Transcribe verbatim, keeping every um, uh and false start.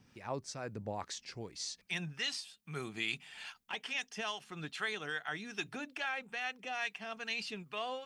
the outside-the-box choice. In this movie, I can't tell from the trailer, are you the good guy, bad guy combination, Bo?